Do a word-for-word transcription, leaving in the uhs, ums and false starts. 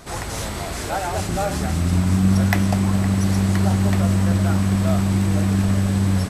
来啊，来！来，来，来，来，来。